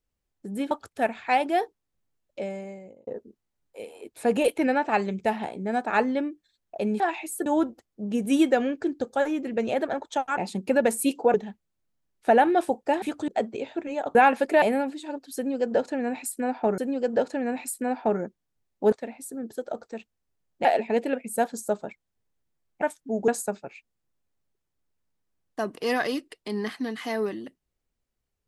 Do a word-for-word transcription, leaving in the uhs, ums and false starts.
دي اكتر حاجة آه، آه، اتفاجئت ان انا اتعلمتها، ان انا اتعلم ان فيها احس بحدود جديدة ممكن تقيد البني ادم، انا كنتش اعرف، عشان كده بسيك وردها. فلما فكها في قيود قد ايه حرية اكتر. ده على فكرة ان انا مفيش حاجة بتبسطني بجد اكتر من ان انا احس ان انا حرة، بتبسطني بجد اكتر من ان انا احس ان انا حرة، واكتر احس بانبساط اكتر. لا، الحاجات اللي بحسها في السفر، اعرف بوجود السفر. طب ايه رأيك ان احنا نحاول